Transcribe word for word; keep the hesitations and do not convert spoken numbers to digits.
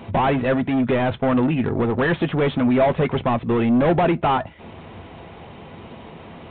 Body's everything you can ask for in a leader. It was a rare situation, and we all take responsibility. Nobody thought